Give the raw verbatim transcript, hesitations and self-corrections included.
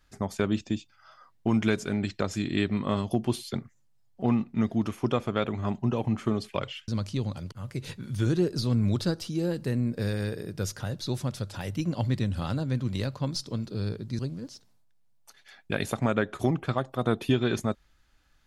ist noch sehr wichtig. Und letztendlich, dass sie eben äh, robust sind und eine gute Futterverwertung haben und auch ein schönes Fleisch. Diese Markierung an. Okay. Würde so ein Muttertier denn äh, das Kalb sofort verteidigen, auch mit den Hörnern, wenn du näher kommst und äh, die bringen willst? Ja, ich sag mal, der Grundcharakter der Tiere ist